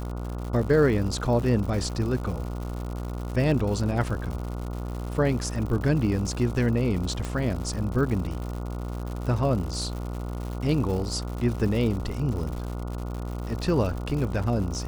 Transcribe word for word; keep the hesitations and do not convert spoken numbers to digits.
barbarians called in by Stilicho, Vandals in Africa. Franks and Burgundians give their names to France and Burgundy. The Huns. Angles give the name to England. Attila, king of the Huns,